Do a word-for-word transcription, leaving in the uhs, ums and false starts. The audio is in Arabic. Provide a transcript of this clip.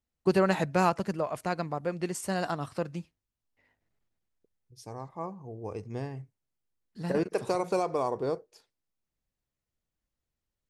كتر ما انا احبها، اعتقد لو وقفتها جنب عربيه موديل السنه، لا انا هختار دي. بصراحة هو إدمان. لا طب لا، أنت بتعرف فخور. تلعب بالعربيات؟